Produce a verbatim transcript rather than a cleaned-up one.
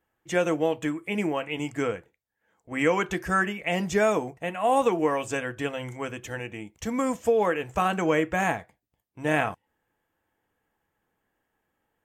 each other won't do anyone any good. We owe it to Curdy and Joe and all the worlds that are dealing with eternity to move forward and find a way back. Now,